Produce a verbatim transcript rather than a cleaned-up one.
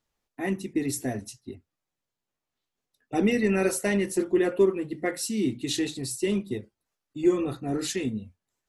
антиперистальтики. По мере нарастания циркуляторной гипоксии кишечной стенки, ионных нарушений,